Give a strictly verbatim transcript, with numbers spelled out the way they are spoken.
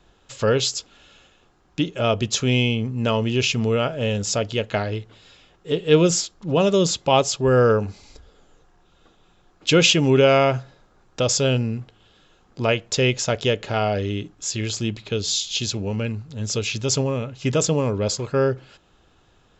first be, uh, between Naomi Yoshimura and Saki Akai. It, it was one of those spots where Yoshimura doesn't like take Saki Akai seriously because she's a woman, and so she doesn't want to. He doesn't want to wrestle her.